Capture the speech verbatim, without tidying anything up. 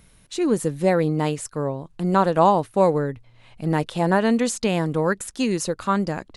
She was a very nice girl, and not at all forward, and I cannot understand or excuse her conduct.